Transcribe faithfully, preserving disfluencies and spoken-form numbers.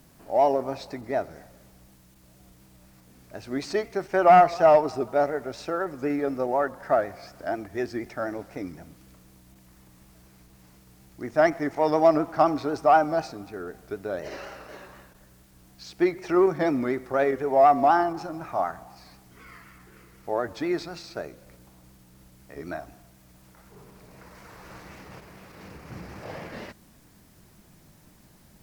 all of us together, as we seek to fit ourselves the better to serve thee and the Lord Christ and his eternal kingdom. We thank thee for the one who comes as thy messenger today. Speak through him, we pray, to our minds and hearts. For Jesus' sake, amen.